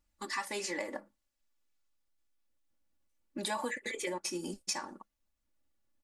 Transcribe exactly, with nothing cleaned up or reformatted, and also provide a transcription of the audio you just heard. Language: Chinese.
喝咖啡之类的。你觉得会受这些东西影响吗？